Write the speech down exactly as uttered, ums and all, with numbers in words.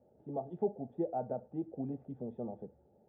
Il faut copier, adapter, coller ce qui fonctionne en fait.